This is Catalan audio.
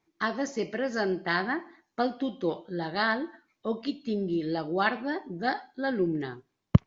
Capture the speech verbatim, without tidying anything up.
Ha de ser presentada pel tutor legal o qui tingui la guarda de l'alumne.